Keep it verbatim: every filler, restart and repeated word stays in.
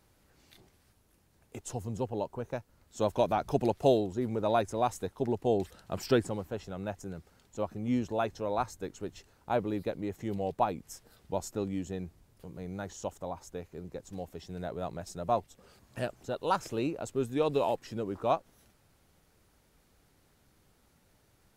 it toughens up a lot quicker. So I've got that couple of pulls, even with a light elastic, couple of pulls, I'm straight on my fish and I'm netting them. So I can use lighter elastics, which I believe get me a few more bites, while still using, I mean, nice soft elastic and get some more fish in the net without messing about. Yeah. So lastly, I suppose the other option that we've got